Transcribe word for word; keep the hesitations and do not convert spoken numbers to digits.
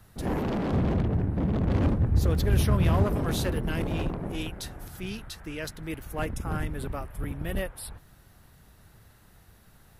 So it's going to show me all of them are set at ninety-eight feet. The estimated flight time is about three minutes.